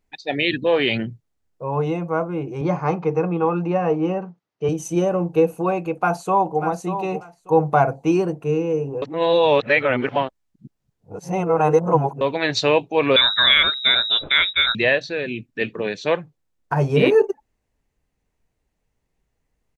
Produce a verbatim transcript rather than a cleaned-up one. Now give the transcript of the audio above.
Samir, todo bien. Oye, papi, ella, ajá, ¿en qué terminó el día de ayer? ¿Qué hicieron? ¿Qué fue? ¿Qué pasó? ¿Cómo así que compartir? ¿Qué? Todo, de con el mismo- No sé, no era de promo. todo comenzó por lo del día ese del, del profesor. Ayer era Y el día-